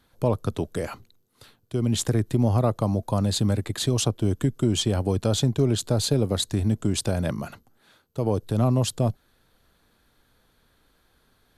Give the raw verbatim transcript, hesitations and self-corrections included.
palkkatukea. Työministeri Timo Harakan mukaan esimerkiksi osatyökykyisiä voitaisiin työllistää selvästi nykyistä enemmän. Tavoitteena on nostaa